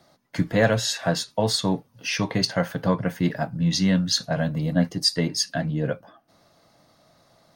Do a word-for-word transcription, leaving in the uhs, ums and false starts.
Couperus has also showcased her photography at museums around the United States and Europe.